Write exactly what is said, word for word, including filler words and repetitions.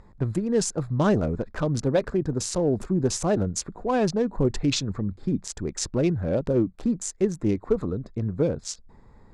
The Venus of Milo that comes directly to the soul through the silence requires no quotation from Keats to explain her, though Keats is the equivalent in verse.